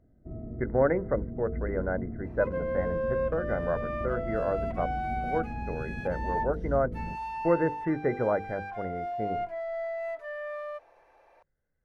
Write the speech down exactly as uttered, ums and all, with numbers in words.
Good morning from Sports Radio ninety-three point seven The Fan in Pittsburgh. I'm Robert Thur. Here are the top sports stories that we're working on for this Tuesday, July tenth, twenty eighteen.